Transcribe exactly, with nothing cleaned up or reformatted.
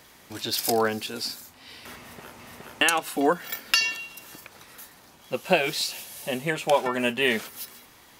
which is four inches. Now for the post, and here's what we're going to do.